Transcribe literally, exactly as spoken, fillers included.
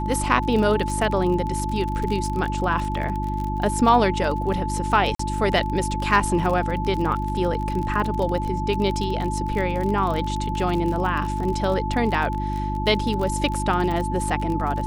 This happy mode of settling the dispute produced much laughter. A smaller joke would have sufficed, for that Mister Casson, however, did not feel it compatible with his dignity and superior knowledge to join in the laugh, until it turned out that he was fixed on as the second broadest